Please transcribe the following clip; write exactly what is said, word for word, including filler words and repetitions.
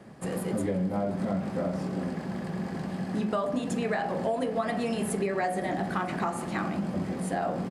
It's, Again, not in Contra Costa. You both need to be, re only one of you needs to be a resident of Contra Costa County. Okay. So.